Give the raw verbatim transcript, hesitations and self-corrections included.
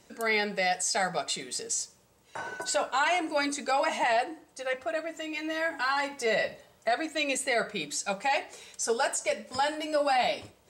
the brand that Starbucks uses. So I am going to go ahead. Did I put everything in there? I did. Everything is there, peeps, okay? So let's get blending away.